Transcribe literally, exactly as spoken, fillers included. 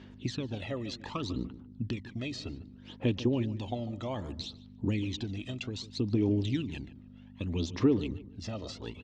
He said that Harry's cousin, Dick Mason, had joined the Home Guards, raised in the interests of the old Union, and was drilling zealously.